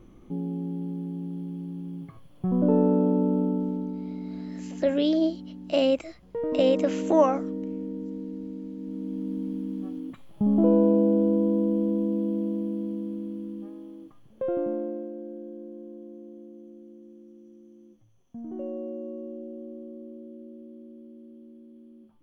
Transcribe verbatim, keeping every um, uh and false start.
Three, eight, eight, four.